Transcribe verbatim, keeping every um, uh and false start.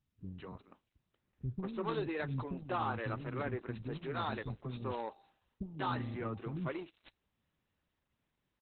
un giorno. Questo modo di raccontare la Ferrari prestagionale con questo taglio trionfalista